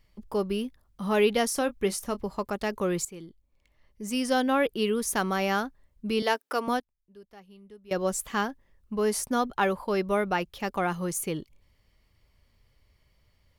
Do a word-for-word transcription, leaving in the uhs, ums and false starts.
কবি হৰিদাসৰ পৃষ্ঠপোষকতা কৰিছিল, যিজনৰ ইৰুসামায়া বিলাক্কমত দুটা হিন্দু ব্যৱস্থা বৈষ্ণৱ আৰু শৈৱৰ ব্যাখ্যা কৰা হৈছিল।